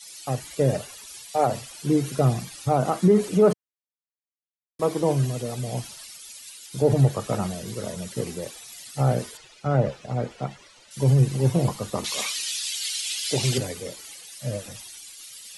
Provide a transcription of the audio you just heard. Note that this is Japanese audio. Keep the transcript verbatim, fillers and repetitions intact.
あって、はい、美術館、はい、あ、美術、東マクドームまではもうごふんもかからないぐらいの距離で、はい、はい、はい、あ、ごふん、ごふんはかかるか。ごふんぐらいで、え